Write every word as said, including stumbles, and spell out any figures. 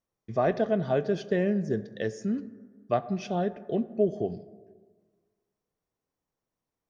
Die weiteren Haltestellen sind Essen, Wattenscheid und Bochum.